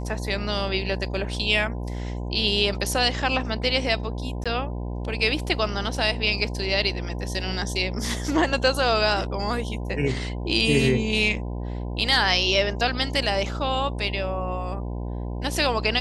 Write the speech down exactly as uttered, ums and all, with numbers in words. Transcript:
está estudiando bibliotecología y empezó a dejar las materias de a poquito, porque viste cuando no sabes bien qué estudiar y te metes en una así, manotazo abogado, como vos dijiste. Sí, y, sí, sí. y nada, y eventualmente la dejó, pero no sé, como que no